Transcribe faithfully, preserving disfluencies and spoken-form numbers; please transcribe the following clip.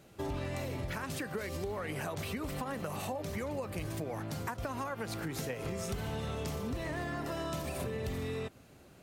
Pastor Greg Laurie helps you find the hope you're looking for at the Harvest Crusade.